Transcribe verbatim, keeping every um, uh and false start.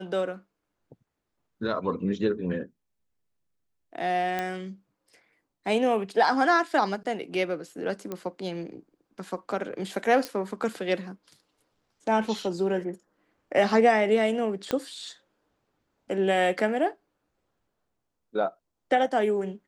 نضارة. لا برضه مش دي اللي في دماغي. آم، عيني ما بت... لا هو انا عارفة عامة الإجابة، بس دلوقتي بفكر يعني بفكر مش فاكراها، بس بفكر في غيرها. بس انا عارفة الفزورة دي. آه، حاجة ليها عين وما بتشوفش. الكاميرا. لا تلات عيون.